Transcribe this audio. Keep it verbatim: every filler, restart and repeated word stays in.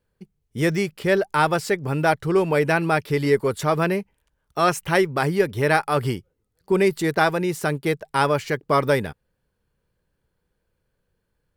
यदि खेल आवश्यकभन्दा ठुलो मैदानमा खेलिएको छ भने, अस्थायी बाह्य घेराअघि कुनै चेतावनी सङ्केत आवश्यक पर्दैन।